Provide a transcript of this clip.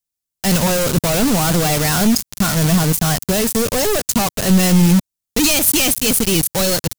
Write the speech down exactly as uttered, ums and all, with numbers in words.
and oil at the bottom or other way around. Can't remember how the science works. Is it oil at the top and then... Yes, yes, yes, it is. Oil at the